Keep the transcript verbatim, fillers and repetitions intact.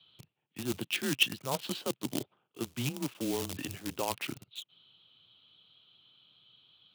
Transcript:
is that the Church is not susceptible of being reformed in her doctrines.